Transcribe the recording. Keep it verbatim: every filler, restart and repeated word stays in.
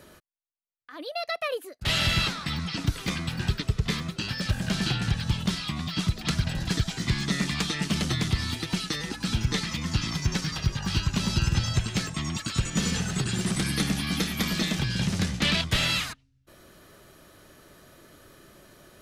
アニメ語りず。